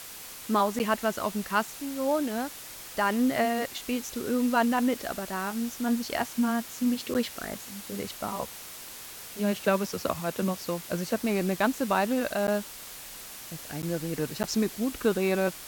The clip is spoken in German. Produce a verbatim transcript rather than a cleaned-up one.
Mausi hat was auf dem Kasten, so, ne? Dann äh, spielst du irgendwann damit. Aber da muss man sich erstmal ziemlich durchbeißen, würde ich behaupten. Ja, ich glaube, es ist auch heute noch so. Also ich habe mir eine ganze Weile äh, eingeredet. Ich habe es mir gut geredet,